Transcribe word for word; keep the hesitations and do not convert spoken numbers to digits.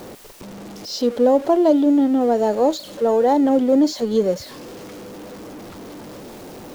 Si plou per la lluna nova d'agost, plourà nou llunes seguides.